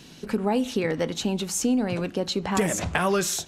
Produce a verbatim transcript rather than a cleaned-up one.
You could write here that a change of scenery would get you past- Damn it, Alice!